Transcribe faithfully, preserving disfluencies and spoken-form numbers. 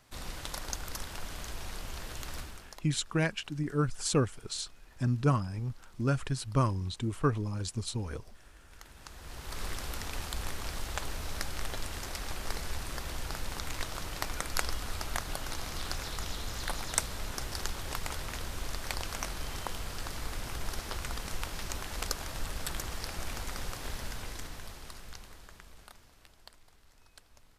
He scratched the earth's surface, and dying, left his bones to fertilize the soil.